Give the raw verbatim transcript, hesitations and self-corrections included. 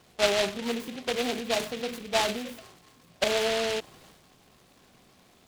é, do município poder realizar essas atividades é,